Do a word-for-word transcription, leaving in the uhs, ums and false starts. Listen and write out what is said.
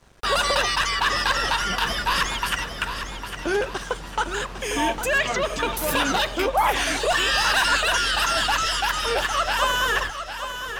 Dex, what the fuck?